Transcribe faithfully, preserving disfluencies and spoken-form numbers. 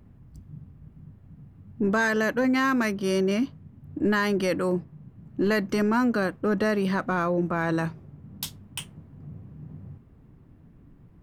Mbaala ɗo nyaama geene naange ɗo. Ladde manga ɗo dari ha ɓaawo mbaala.